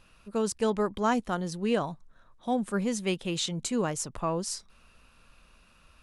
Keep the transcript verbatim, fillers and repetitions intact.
There goes Gilbert Blythe on his wheel. Home for his vacation too, I suppose.